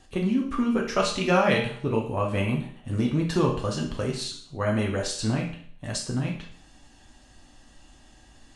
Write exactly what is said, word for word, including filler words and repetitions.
Can you prove a trusty guide, little Gauvain, and lead me to a pleasant place where I may rest tonight? Asked the knight.